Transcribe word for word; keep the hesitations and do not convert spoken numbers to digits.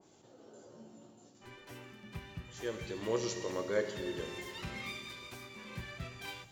Чем ты можешь помогать людям?